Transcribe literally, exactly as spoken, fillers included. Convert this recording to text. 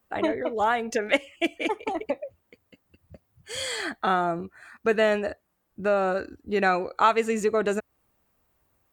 I know you're lying to me. um, but then the, you know, obviously Zuko doesn't